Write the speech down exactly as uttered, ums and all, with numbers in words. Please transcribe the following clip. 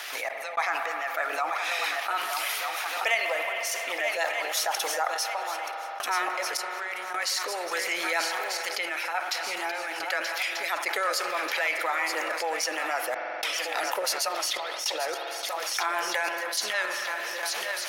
Yeah, I hadn't been there very long. Um, but anyway, you know, that all settled, that was fine. Um, it was a really nice school with the um, the dinner hut, you know, and um, we had the girls in one playground and the boys in another. And of course, it was on a slight slope, and um, there was no, there was no